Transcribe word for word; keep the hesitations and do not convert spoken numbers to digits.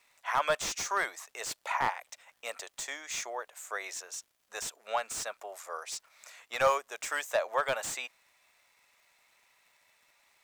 How much truth is packed into two short phrases, this one simple verse. You know, the truth that we're going to see